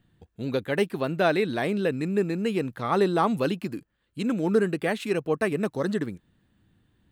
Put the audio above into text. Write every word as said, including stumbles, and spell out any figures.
உங்க கடைக்கு வந்தாலே லைன்ல நின்னு நின்னு என் காலெல்லாம் வலிக்குது, இன்னும் ஒன்னு ரெண்டு கேஷியர போட்டா என்ன கொறஞ்சிடுவீங்க?